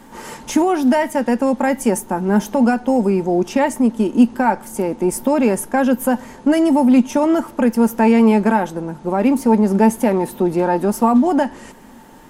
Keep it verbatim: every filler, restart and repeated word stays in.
Чего ждать от этого протеста? На что готовы его участники и как вся эта история скажется на невовлеченных в противостояние гражданах? Говорим сегодня с гостями в студии «Радио Свобода».